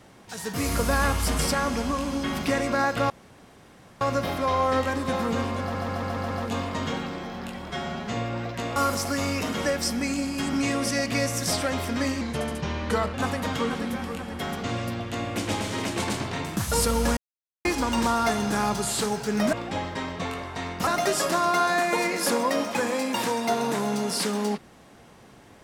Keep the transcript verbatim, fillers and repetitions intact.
As the beat collapses, it's time to move, getting back on the floor, ready to groove. Honestly, it lifts me, music is the strength of me. Got nothing to prove. So when I raised my mind, I was open at the skies, so painful, so